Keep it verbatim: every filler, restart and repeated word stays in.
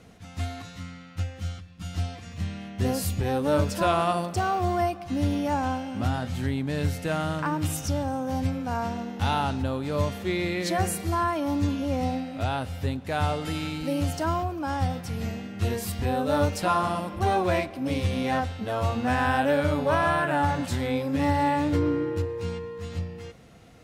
This pillow talk, don't wake me up. My dream is done, I'm still in love. I know your fear, just lying here. I think I'll leave, please don't, my dear. This pillow talk will wake me up no matter what I'm dreaming.